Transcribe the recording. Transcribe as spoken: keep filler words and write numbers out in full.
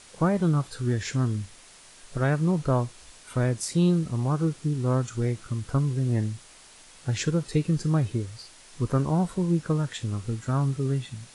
quite enough to reassure me, but I have no doubt if I had seen a moderately large wave come tumbling in, I should have taken to my heels, with an awful recollection of her drowned relations.